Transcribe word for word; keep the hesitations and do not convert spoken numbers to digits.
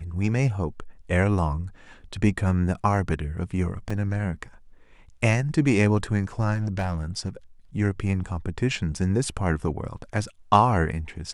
and we may hope, ere long, to become the arbiter of Europe and America, and to be able to incline the balance of European competitions in this part of the world as our interest